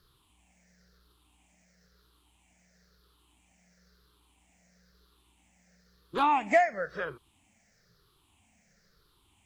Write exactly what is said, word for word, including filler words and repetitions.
God gave her to me.